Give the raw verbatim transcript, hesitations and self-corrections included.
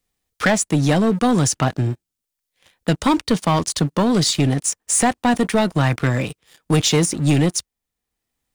Press the yellow bolus button. The pump defaults to bolus units set by the drug library, which is units